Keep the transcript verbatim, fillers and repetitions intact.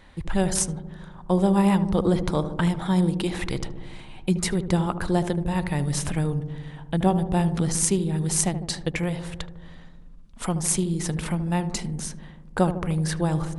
A person, although I am but little, I am highly gifted. Into a dark leathern bag I was thrown, and on a boundless sea I was sent adrift. From seas and from mountains, God brings wealth